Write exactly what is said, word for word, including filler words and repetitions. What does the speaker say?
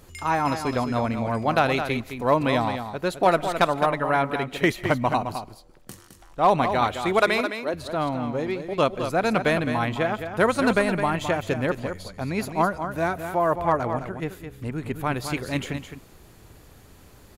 I honestly don't know anymore. one point eighteen's thrown me off. At this point, I'm just kind of running around getting chased by mobs. Oh my gosh, see what I mean? Redstone, baby. Hold up, is that an abandoned mineshaft? There was an abandoned mineshaft in their place, and these aren't that far apart. I wonder if maybe we could find a secret entrance.